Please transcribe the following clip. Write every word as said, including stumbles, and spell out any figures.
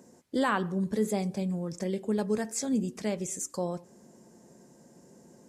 L'album presenta inoltre le collaborazioni di Travis Scott.